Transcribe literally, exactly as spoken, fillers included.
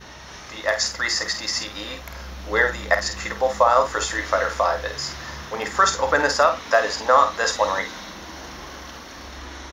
the X three sixty C E where the executable file for Street Fighter five is. When you first open this up, that is not this one right here.